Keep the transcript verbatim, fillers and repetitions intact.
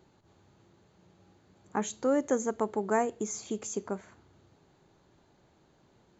а что это за попугай из фиксиков